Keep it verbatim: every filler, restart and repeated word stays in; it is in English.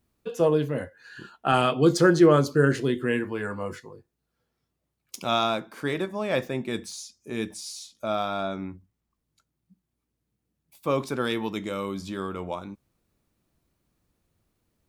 Totally fair. Uh, what turns you on spiritually, creatively, or emotionally? Uh, creatively, I think it's it's um, folks that are able to go zero to one.